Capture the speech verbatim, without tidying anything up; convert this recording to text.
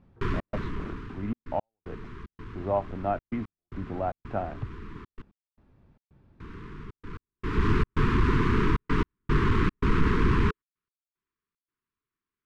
Next, reading all of it is often not feasible due to lack of time.